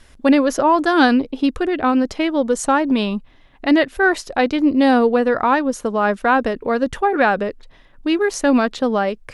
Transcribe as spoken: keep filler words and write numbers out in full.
When it was all done, he put it on the table beside me, and at first I didn't know whether I was the live rabbit or the toy rabbit. We were so much alike.